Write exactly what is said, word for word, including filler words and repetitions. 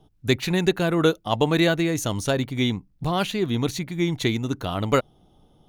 ദക്ഷിണേന്ത്യക്കാരോട് അപമര്യാദയായി സംസാരിക്കുകയും ഭാഷയെ വിമർശിക്കുകയും ചെയ്യുന്നത് കാണുമ്പഴാ